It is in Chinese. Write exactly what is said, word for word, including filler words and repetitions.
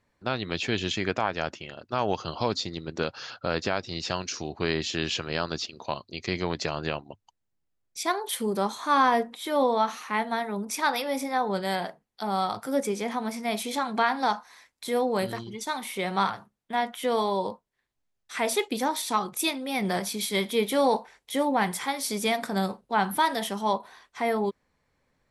那你们确实是一个大家庭啊，那我很好奇你们的呃家庭相处会是什么样的情况？你可以跟我讲讲吗？相处的话就还蛮融洽的，因为现在我的呃哥哥姐姐他们现在也去上班了，只有我一个还在嗯上学嘛，那就还是比较少见面的。其实也就只有晚餐时间，可能晚饭的时候。